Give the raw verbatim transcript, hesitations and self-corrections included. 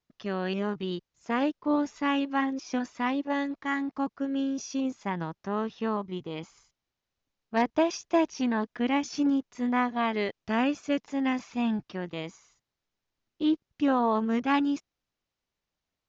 及び最高裁判所裁判官国民審査の投票日です。私たちの暮らしにつながる大切な選挙です。一票を無駄に